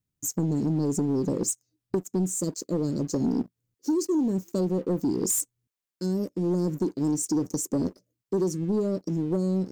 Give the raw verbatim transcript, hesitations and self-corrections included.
for my amazing readers. It's been such a wild journey. Here's one of my favorite reviews. I love the honesty of this book. It is real and raw